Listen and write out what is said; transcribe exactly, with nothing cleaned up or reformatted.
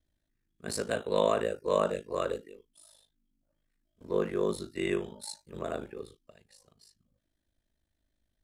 Mas é da glória, glória, glória a Deus. Glorioso Deus e maravilhoso Pai que está no céu.